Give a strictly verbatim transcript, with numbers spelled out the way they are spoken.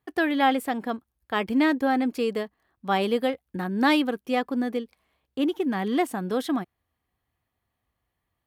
കർഷകത്തൊഴിലാളി സംഘം കഠിനാധ്വാനം ചെയ്ത് വയലുകൾ നന്നായി വൃത്തിയാക്കുന്നതിൽ എനിക്ക് നല്ല സന്തോഷമായി.